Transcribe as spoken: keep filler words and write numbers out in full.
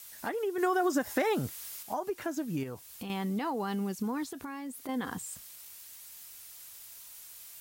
I didn't even know that was a thing. All because of you. And no one was more surprised than us.